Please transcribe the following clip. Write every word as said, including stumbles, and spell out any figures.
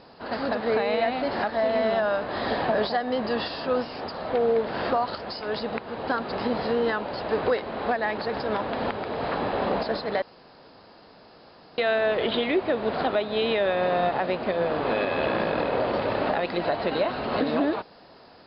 Poudré, assez frais, euh, euh, jamais de choses trop fortes. J'ai beaucoup de teintes grisées, un petit peu. Oui, voilà, exactement. J'achète la... Euh, J'ai lu que vous travaillez euh, avec, euh, avec les ateliers. Mm-hmm.